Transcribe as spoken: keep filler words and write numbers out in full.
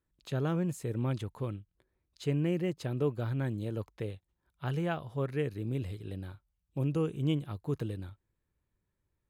ᱪᱟᱞᱟᱣᱮᱱ ᱥᱮᱨᱢᱟ ᱡᱚᱠᱷᱚᱱ ᱪᱮᱱᱱᱟᱭ ᱨᱮ ᱪᱟᱸᱫᱳ ᱜᱟᱦᱱᱟ ᱧᱮᱞ ᱚᱠᱛᱮ ᱟᱞᱮᱭᱟᱜ ᱦᱚᱨ ᱨᱮ ᱨᱤᱢᱤᱞ ᱦᱮᱡ ᱞᱮᱱᱟ ᱩᱱᱫᱚ ᱤᱧᱤᱧ ᱟᱹᱠᱩᱛ ᱞᱮᱱᱟ ᱾